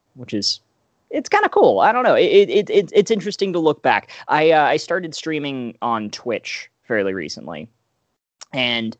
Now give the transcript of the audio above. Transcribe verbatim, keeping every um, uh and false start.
which is it's kind of cool. I don't know. It it it it's interesting to look back. I uh, I started streaming on Twitch fairly recently, and